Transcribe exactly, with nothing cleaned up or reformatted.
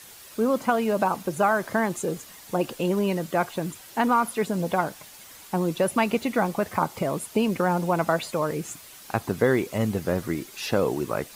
We will tell you about bizarre occurrences like alien abductions and monsters in the dark. And we just might get you drunk with cocktails themed around one of our stories. At the very end of every show, we like